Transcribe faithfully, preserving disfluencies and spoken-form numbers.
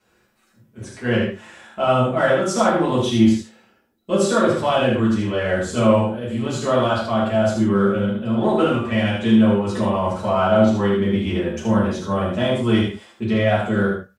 It's great. Um, all right, let's talk a little Chiefs. Let's start with Clyde Edwards-Helaire. So if you listen to our last podcast, we were in a, in a little bit of a panic, didn't know what was going on with Clyde. I was worried maybe he had torn his groin. Thankfully, the day after